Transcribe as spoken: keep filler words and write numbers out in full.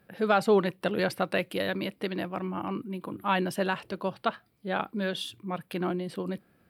hyvä suunnittelu ja strategia ja miettiminen varmaan on niin kuin aina se lähtökohta ja myös markkinoinnin suunnittelu